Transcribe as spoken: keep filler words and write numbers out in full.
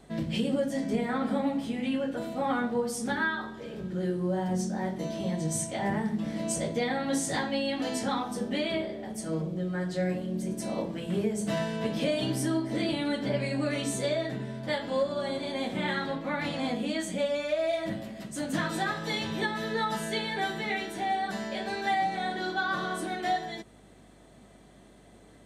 He was a down-home cutie with a farm boy smile, big blue eyes like the Kansas sky. Sat down beside me and we talked a bit. I told him my dreams, he told me his. Became so clear with every word he said. That boy didn't have a brain in his head. Sometimes I think I'm lost in a fairy tale in the land of Oz where nothing